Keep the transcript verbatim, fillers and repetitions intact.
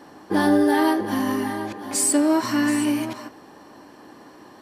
La la la, so high.